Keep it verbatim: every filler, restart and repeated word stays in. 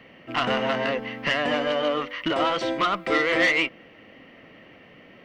I have lost my brain.